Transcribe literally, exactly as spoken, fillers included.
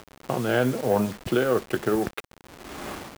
Han är en ordentlig örtekrok.